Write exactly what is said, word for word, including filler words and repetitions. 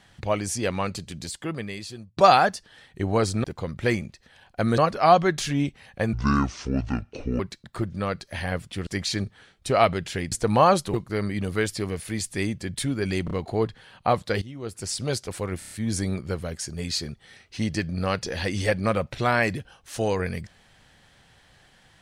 policy amounted to discrimination, but it was not a complaint. It was not arbitrary, and therefore the court could not have jurisdiction to arbitrate. Mister Master took the University of the Free State to the Labour Court after he was dismissed for refusing the vaccination. He did not. He had not applied for an.